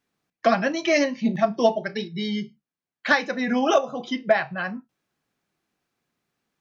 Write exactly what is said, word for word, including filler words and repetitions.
ก่อนหน้านี้แกเห็นทำตัวปกติดีใครจะไปรู้ล่ะว่าเขาคิดแบบนั้น